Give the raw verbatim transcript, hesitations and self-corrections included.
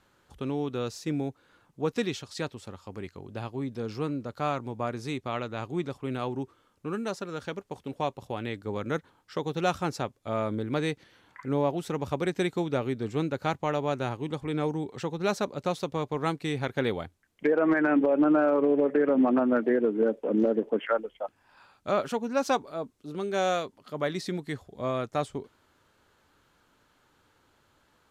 پښتنو د سیمو وتلي شخصیاتو سره خبرې کوو، د هغوی د ژوند د کار مبارزې په اړه د هغوی د خولې نه اورو. نو نن سره د خیبر پښتونخوا پخوانی گورنر شوکت الله خان صاحب ملمه دی، نو هغوی سره به خبرې ترې کوو، د هغوی د ژوند د کار په اړه به د هغوی له خولې نه اورو. شوکت الله صاحب تاسو ته په پروګرام کې هرکلی وایم. ډېره مهربانه ورور، ډېره مننه، ډېره زیات الله دې خوشحاله شه. شوکت الله صاحب زمونږ قبایلي سیمو کې تاسو